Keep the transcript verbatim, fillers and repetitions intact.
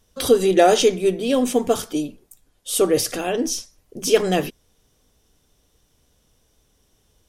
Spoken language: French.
D'autres villages et lieux-dits en font partie: Soleskalns, Dzirnaví.